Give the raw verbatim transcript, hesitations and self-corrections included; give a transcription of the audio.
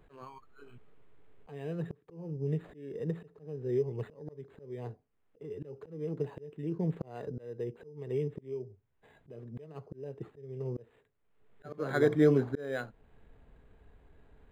ما هو يعني انا شفتهم ونفسي نفسي اشتغل زيهم، ما شاء الله بيكسبوا يعني. إيه لو كانوا بياخدوا الحاجات ليهم فده ده يكسبوا ملايين في اليوم. ده الجامعة كلها تشتري منهم بس. ياخدوا الحاجات ليهم ازاي يعني؟